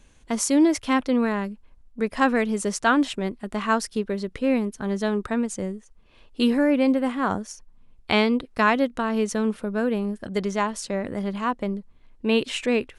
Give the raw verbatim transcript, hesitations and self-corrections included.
As soon as Captain Wragge recovered his astonishment at the housekeeper's appearance on his own premises, he hurried into the house, and, guided by his own forebodings of the disaster that had happened, made straight